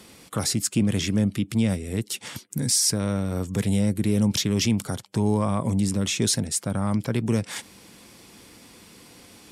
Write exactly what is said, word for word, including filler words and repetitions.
klasickým režimem pípni a jeď. S, v Brně, kdy jenom přiložím kartu a o nic dalšího se nestarám. Tady bude